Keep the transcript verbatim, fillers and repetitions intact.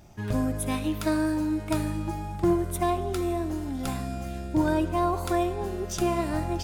不再放荡，不再流浪，我要回家。